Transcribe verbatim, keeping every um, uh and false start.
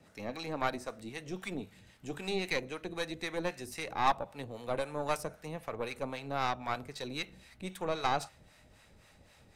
अगली हमारी सब्जी है जुकिनी। जुकिनी एक एक्जोटिक वेजिटेबल है जिसे आप अपने होम गार्डन में उगा सकते हैं। फरवरी का महीना आप मान के चलिए कि थोड़ा लास्ट